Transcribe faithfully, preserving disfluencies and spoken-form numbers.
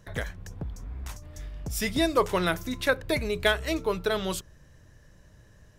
Siguiendo con la ficha técnica, encontramos